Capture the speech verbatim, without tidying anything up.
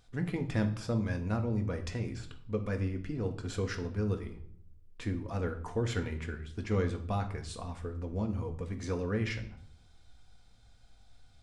Drinking tempts some men not only by taste, but by the appeal to social ability. To other, coarser natures, the joys of Bacchus offer the one hope of exhilaration.